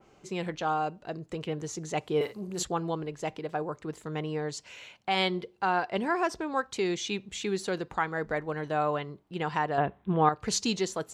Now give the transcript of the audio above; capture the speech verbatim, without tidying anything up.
at her job. I'm thinking of this executive, this one woman executive I worked with for many years, and uh, and her husband worked too. She she was sort of the primary breadwinner though, and you know had a more prestigious, let's